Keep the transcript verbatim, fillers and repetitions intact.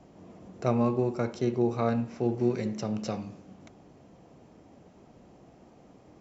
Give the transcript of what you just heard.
Tamago Kake Gohan Fugu and Cham Cham